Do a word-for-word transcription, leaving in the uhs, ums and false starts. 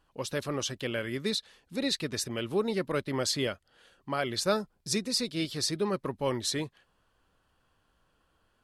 Ο Στέφανος Ακελαρίδης βρίσκεται στη Μελβούρνη για προετοιμασία. Μάλιστα, ζήτησε και είχε σύντομη προπόνηση